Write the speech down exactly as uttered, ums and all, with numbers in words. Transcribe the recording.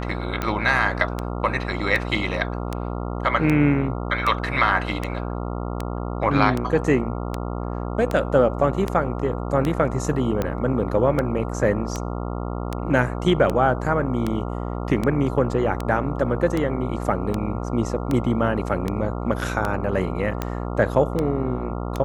ถือลูน่ากับคนที่ถือ ยู เอส พี เลยอ่ะถ้ามันมันหลุดขึ้นมาทีนึงอ่ะโหดร้ายก็จริงไม่แต่แต่แบบตอนที่ฟังตอนที่ฟังทฤษฎีมันอ่ะมันเหมือนกับว่ามัน make sense นะที่แบบว่าถ้ามันมีถึงมันมีคนจะอยากดั้มแต่มันก็จะยังมีอีกฝั่งนึงมีมีดีมานด์อีกฝั่งนึงมามาคานอะไรอย่างเงี้ยแต่เขาคงเขา